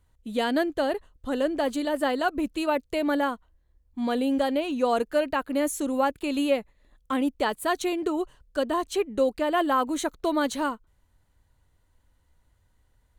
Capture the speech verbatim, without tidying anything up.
यानंतर फलंदाजीला जायला भीती वाटतेय मला. मलिंगाने यॉर्कर टाकण्यास सुरुवात केलीये आणि त्याचा चेंडू कदाचित डोक्याला लागू शकतो माझ्या.